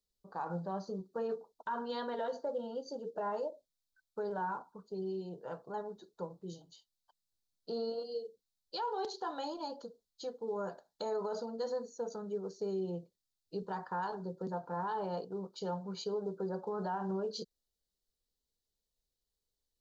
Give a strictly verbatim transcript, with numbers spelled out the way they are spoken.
Tocava. Então, assim, foi a minha melhor experiência de praia, foi lá, porque é- lá é muito top, gente. E, e à noite também, né? Que, tipo, é, eu gosto muito dessa sensação de você ir pra casa depois da praia, e tirar um cochilo, depois acordar à noite.